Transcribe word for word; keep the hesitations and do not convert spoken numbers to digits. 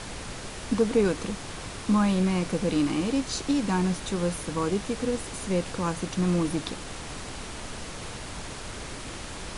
Dobro jutro, moje ime je Katarina Erić i danas ću vas voditi kroz svet klasične muzike.